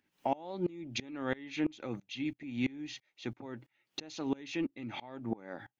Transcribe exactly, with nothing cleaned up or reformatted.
All new generations of G P Us support tessellation in hardware.